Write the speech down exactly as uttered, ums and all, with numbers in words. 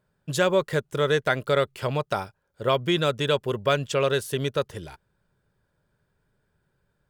ପଞ୍ଜାବ କ୍ଷେତ୍ରରେ ତାଙ୍କର କ୍ଷମତା ରବି ନଦୀର ପୂର୍ବାଞ୍ଚଳରେ ସୀମିତ ଥିଲା ।